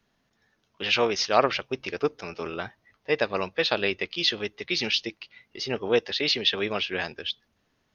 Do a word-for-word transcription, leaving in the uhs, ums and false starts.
Kui sa soovid selle armsa kutiga tuttama tulla, täida palun pesaleidja kiisuvõtja küsimustik ja sinuga võetakse esimesel võimalusel ühendust.